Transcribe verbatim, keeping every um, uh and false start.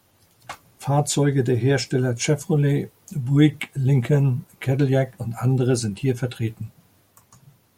Fahrzeuge der Hersteller Chevrolet, Buick, Lincoln, Cadillac und andere sind hier vertreten.